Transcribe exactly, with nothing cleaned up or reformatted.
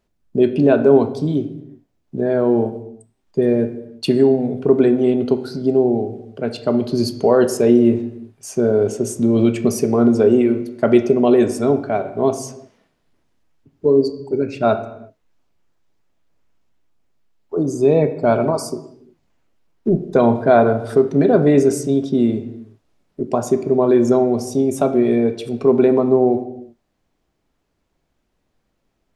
meio pilhadão aqui, né? Eu é, tive um probleminha aí, não tô conseguindo praticar muitos esportes aí, essa- essas duas últimas semanas aí, eu acabei tendo uma lesão, cara. Nossa, coisa, coisa chata. Pois é, cara, nossa. Então, cara, foi a primeira vez assim que eu passei por uma lesão assim, sabe? É, tive um problema no.